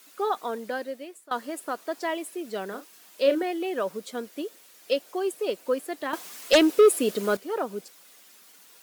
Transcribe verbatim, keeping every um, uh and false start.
ଙ୍କ ଅଣ୍ଡରରେ ଶହେ ସତଚାଳିଶ ଜଣ ଏମ୍ଏଲ୍ଏ ରହୁଛନ୍ତି। ଏକୋଇଶ ଏକୋଇଶଟା ଏମ୍ପି ସିଟ୍ ମଧ୍ୟ ରହୁଛି।